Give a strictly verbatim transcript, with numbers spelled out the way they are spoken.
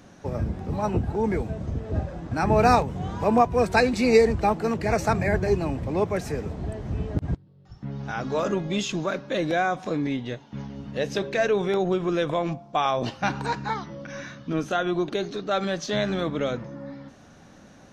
Porra, tomar no cu, meu. Na moral, vamos apostar em dinheiro então, que eu não quero essa merda aí não. Falou, parceiro? Agora o bicho vai pegar, família. Essa eu quero ver o Ruivo levar um pau. Não sabe com o que que tu tá mexendo, meu brother?